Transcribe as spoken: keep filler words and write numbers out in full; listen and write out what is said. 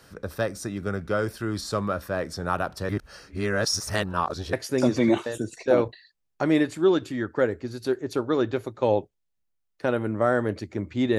effects that you're going to go through, some effects and adaptation here as ten knots and shit. Next thing Something is, is so I mean, it's really to your credit because it's a it's a really difficult kind of environment to compete in.